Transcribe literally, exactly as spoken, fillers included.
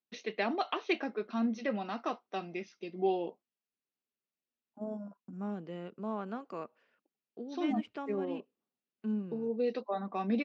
してて、あんま汗かく感じでもなかったんですけど。ああ、まあ、で、まあ、なんか、欧そうなんで米の人あすよ。んまりうん。欧米とかなんかアメリ